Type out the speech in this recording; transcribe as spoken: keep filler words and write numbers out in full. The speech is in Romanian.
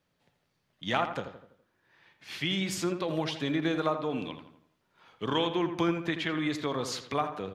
Iată, fiii sunt o moștenire de la Domnul. Rodul pântecelui este o răsplată